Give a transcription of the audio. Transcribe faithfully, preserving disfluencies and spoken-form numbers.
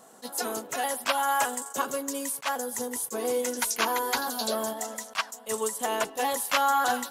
Time passed by, popping these bottles and we sprayed in the sky. It was half past five.